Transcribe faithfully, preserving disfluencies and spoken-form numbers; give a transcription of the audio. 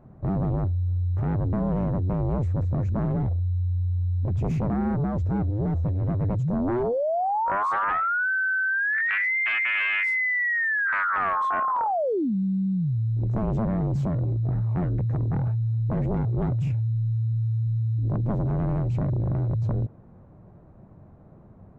However, probability of it being useful starts going up. But you should almost have nothing that ever gets to allow. Things that are uncertain are hard to come by. There's not much that doesn't have any uncertainty around it, so